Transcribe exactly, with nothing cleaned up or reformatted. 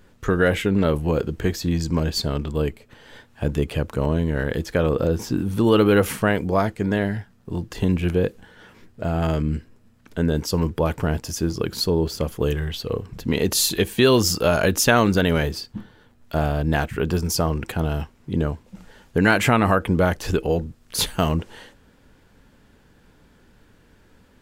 progression of what the Pixies might have sounded like had they kept going. Or it's got a, it's a little bit of Frank Black in there, a little tinge of it, um, and then some of Black Prentice's like solo stuff later. So to me, it's it feels uh, it sounds anyways uh, natural. It doesn't sound kind of, you know, they're not trying to harken back to the old sound.